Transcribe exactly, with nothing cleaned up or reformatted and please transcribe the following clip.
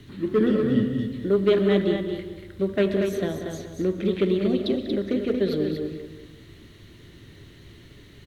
lo Bernadic, lo Pai Trissat, lo Plica Limoitio, lo Crica Pesoso.